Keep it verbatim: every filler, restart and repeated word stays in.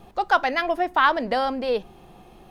ก็กลับไปนั่งรถไฟฟ้าเหมือนเดิมดิ